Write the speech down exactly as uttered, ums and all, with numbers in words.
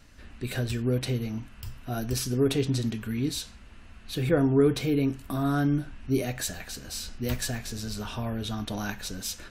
because you're rotating. Uh, this is the rotations in degrees. So here I'm rotating on the x-axis. The x-axis is the horizontal axis.